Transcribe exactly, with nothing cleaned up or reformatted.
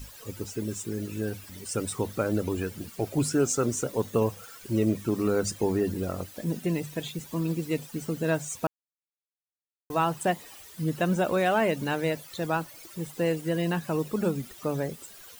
A to si myslím, že jsem schopen, nebo že pokusil jsem se o to něm tuhle zpověď dát. Ty nejstarší vzpomínky z dětství jsou teda z válce. Mě tam zaujala jedna věc, třeba, že jste jezdili na chalupu do Vítkovic